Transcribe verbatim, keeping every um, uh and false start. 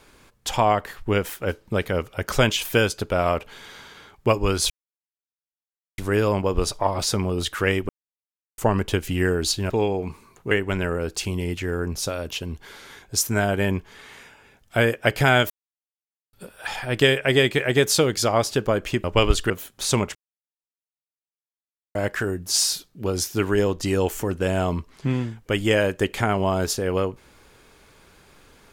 talk with a, like a, a clenched fist about what was real and what was awesome, what was great, formative years, you know, when they were a teenager and such, and this and that. And I, I kind of, I get, I get, I get so exhausted by people. What was great, so much records was the real deal for them, hmm. but yet they kind of want to say, well,